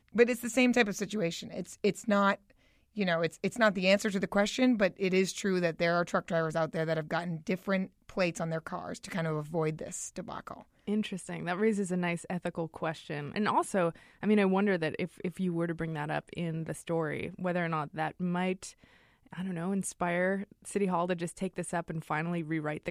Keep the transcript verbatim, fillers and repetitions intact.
But it's the same type of situation. It's it's not, you know, it's it's not the answer to the question, but it is true that there are truck drivers out there that have gotten different plates on their cars to kind of avoid this debacle. Interesting. That raises a nice ethical question. And also, I mean, I wonder that if, if you were to bring that up in the story, whether or not that might, I don't know, inspire City Hall to just take this up and finally rewrite the